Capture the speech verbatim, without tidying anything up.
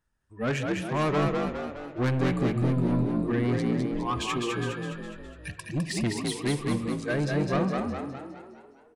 Rushed farther when they could no longer raise his posture. At least he was free from anxiety about it.